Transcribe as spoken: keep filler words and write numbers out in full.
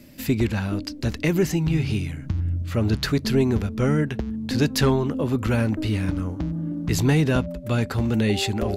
figured out that everything you hear, from the twittering of a bird to the tone of a grand piano, is made up by a combination of